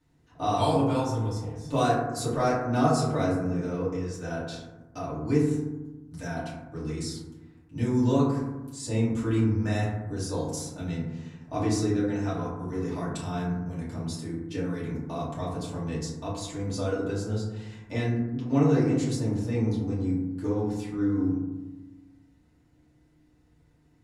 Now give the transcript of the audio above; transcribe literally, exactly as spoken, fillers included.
All the Um, bells and whistles. but surpri not surprisingly, though, is that, uh, with that release, new look, same pretty meh results. I mean, obviously, they're gonna have a really hard time when it comes to generating, uh, profits from its upstream side of the business, and one of the interesting things when you go through